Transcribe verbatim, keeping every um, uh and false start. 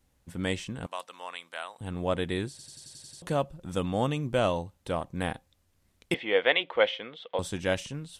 Information about the Morning Bell and what it is, look up the morning bell dot net. If you have any questions or suggestions